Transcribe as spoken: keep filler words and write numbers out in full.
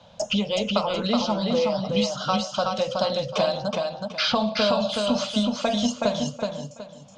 Inspiré par le légendaire Nusrat Fateh Ali Khan, chanteur soufi pakistanais.